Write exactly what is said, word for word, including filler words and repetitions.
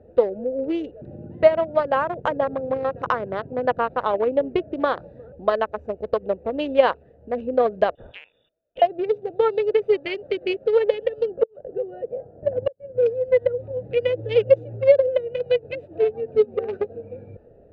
to umuwi. Pero wala raw alam ang mga kaanak na nakakaaway ng biktima. Malakas ang kutob ng pamilya na hinold up. Five years na po aming residente dito, wala namang gumagawa niya. Dapat hindi niyo na lang po pinatay kasi pera lang naman gusto niyo, diba?